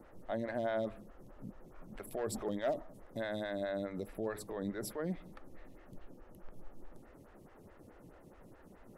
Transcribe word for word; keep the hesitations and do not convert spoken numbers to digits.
I'm going to have the force going up and the force going this way.